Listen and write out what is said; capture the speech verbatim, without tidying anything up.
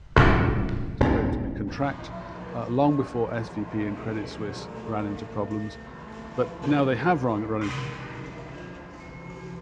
to contract uh, long before S V B and Credit Suisse ran into problems, but now they have run, run into